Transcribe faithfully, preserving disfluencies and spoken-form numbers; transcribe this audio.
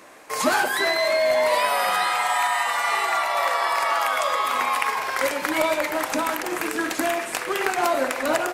Jesse! And if you have a good time, this is your chance. Scream it out and let it